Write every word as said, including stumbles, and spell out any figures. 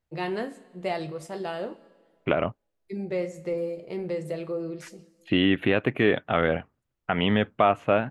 ganas de algo salado Claro. en vez de, en vez de algo dulce. Sí, fíjate que, a ver, a mí me pasa